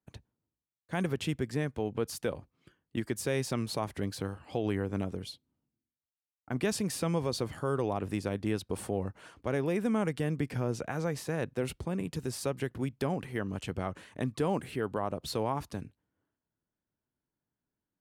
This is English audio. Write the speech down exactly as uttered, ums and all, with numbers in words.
Kind of a cheap example, but still, you could say some soft drinks are holier than others. I'm guessing some of us have heard a lot of these ideas before, but I lay them out again because, as I said, there's plenty to this subject we don't hear much about and don't hear brought up so often.